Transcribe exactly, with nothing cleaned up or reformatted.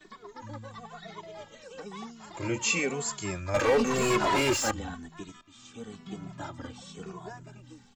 Включи русские народные песни. Поляна перед пещерой кентавра Хирон.